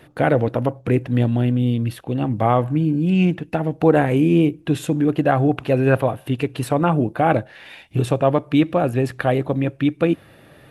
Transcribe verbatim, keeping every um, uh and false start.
Cara, eu voltava preto, minha mãe me, me esculhambava. Menino, tu tava por aí, tu sumiu aqui da rua, porque às vezes ela falava, fica aqui só na rua. Cara, eu soltava pipa, às vezes caía com a minha pipa